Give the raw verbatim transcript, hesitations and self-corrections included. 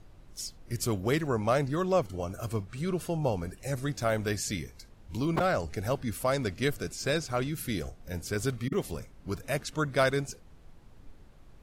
It's a way to remind your loved one of a beautiful moment every time they see it. Blue Nile can help you find the gift that says how you feel and says it beautifully with expert guidance